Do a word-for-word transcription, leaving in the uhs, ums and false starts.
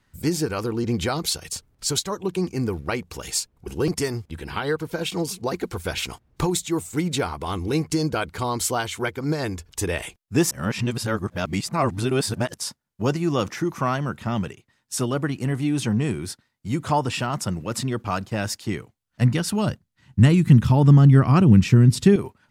visit other leading job sites. So start looking in the right place. With LinkedIn, you can hire professionals like a professional. Post your free job on linkedin dot com slash recommend today. This whether you love true crime or comedy, celebrity interviews or news, you call the shots on what's in your podcast queue. And guess what? Now you can call them on your auto insurance too